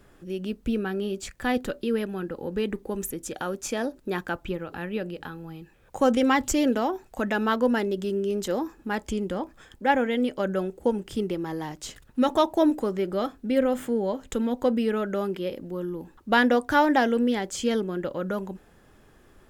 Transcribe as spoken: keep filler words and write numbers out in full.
Dhi gi pi mang'ich kaeto iwe mondo obed kuom seche auchiel nyaka piero ariyo gi ang'wen. Kodhi matindo koda mago manigi ng'injo matindo dwarore ni odong kuom kinde malach. Moko kuom kodhigo biro fuwo to moko biro donge bwo lowo. Bando kawo ndalo mia achiel mondo odong.